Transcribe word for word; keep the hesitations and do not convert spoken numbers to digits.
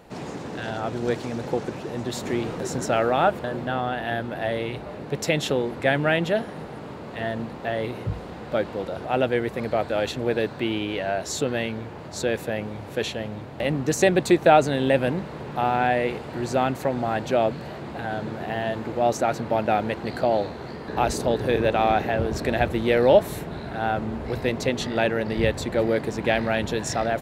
Uh, I've been working in the corporate industry since I arrived, and now I am a potential game ranger and a boat builder. I love everything about the ocean, whether it be uh, swimming, surfing, fishing. In December two thousand eleven, I resigned from my job, um, and whilst out in Bondi I met Nicole. I told her that I was going to have the year off um, with the intention later in the year to go work as a game ranger in South Africa.